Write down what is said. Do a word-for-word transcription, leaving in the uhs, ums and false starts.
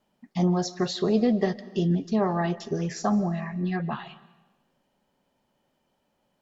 and was persuaded that a meteorite lay somewhere nearby.